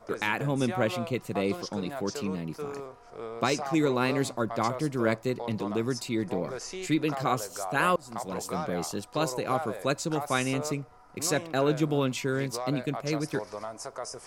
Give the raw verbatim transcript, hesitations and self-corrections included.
Their at-home impression kit today for only fourteen ninety-five. Bite Clear aligners are doctor-directed and delivered to your door. Treatment costs thousands less than braces, plus they offer flexible financing, accept eligible insurance, and you can pay with your